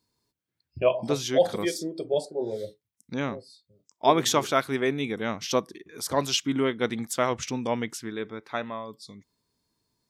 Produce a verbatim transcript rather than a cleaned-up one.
Ja, und das ist wirklich achtundvierzig Minuten Basketball schauen. Ja. Amix schaffst du ein bisschen weniger, ja. Statt das ganze Spiel schauen, gerade in zweieinhalb Stunden Amix, weil eben Timeouts und...